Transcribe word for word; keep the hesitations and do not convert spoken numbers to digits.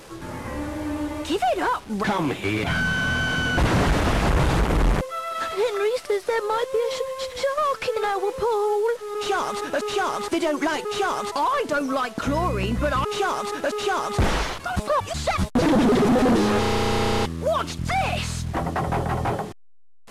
Give it up, Ray. Come here. Henry says there might be a sh sh shark in our pool. Sharks? Uh, sharks? They don't like sharks. I don't like chlorine, but I... Sharks? Uh, sharks? That's what you said. What's this?